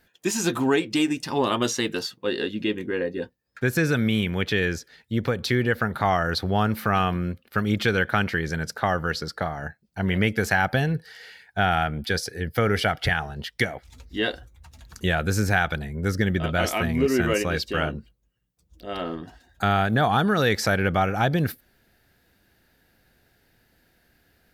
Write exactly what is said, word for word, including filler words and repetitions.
This is a great daily. T- Hold on, I'm gonna save this. You gave me a great idea. This is a meme, which is you put two different cars, one from from each of their countries, and it's car versus car. I mean, make this happen. Um, just a Photoshop challenge. Go. Yeah. Yeah, this is happening. This is going to be the uh, best I, thing since sliced bread. Um, uh, no, I'm really excited about it. I've been